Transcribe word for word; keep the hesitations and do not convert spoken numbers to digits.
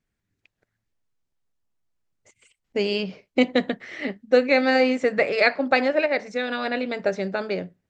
Sí. ¿Tú qué me dices? De- ¿Acompañas el ejercicio de una buena alimentación también?